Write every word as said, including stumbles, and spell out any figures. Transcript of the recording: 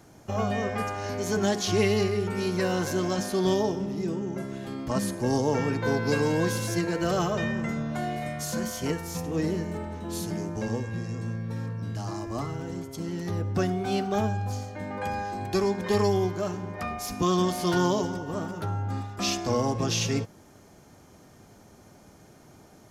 Значения злословию, поскольку грусть всегда соседствует с любовью. Давайте понимать друг друга с полуслова, чтобы шибить.